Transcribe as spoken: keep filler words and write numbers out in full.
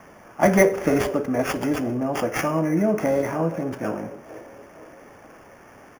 I get Facebook messages and emails like, Sean, are you okay? How are things going?